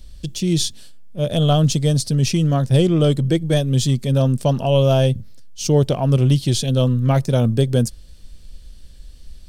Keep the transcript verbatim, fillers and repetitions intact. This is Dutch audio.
The Cheese uh, en Lounge Against the Machine maakt hele leuke big band muziek en dan van allerlei soorten andere liedjes en dan maakt hij daar een big band.